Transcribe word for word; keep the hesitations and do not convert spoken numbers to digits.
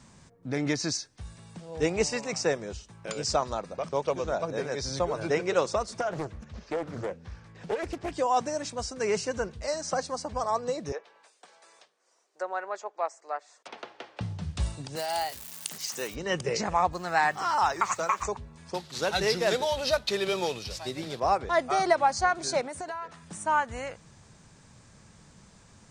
Dengesiz. Dengesizlik sevmiyorsun evet. insanlarda. Bak, çok güzel. Bak, evet, tutamadım. Dengeli olsan tutardın. Çok güzel. Öykü, peki o ada yarışmasında yaşadığın en saçma sapan an neydi? Damarıma çok bastılar. Güzel. İşte yine de. Cevabını verdim. Aa, üç tane çok çok güzel D geldi. Cümle mi olacak, kelime mi olacak? Dediğin gibi abi. Hadi D ile başlayan bir şey. Mesela Sadi